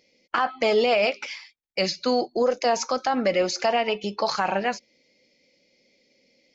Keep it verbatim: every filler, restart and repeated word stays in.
Applek ez du urte askotan bere euskararekiko jarreraz aldatu.